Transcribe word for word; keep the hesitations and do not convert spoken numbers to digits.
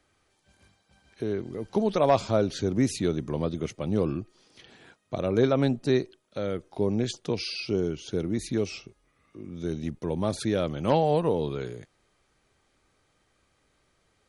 eh, cómo trabaja el servicio diplomático español paralelamente eh, con estos eh, servicios de diplomacia menor o de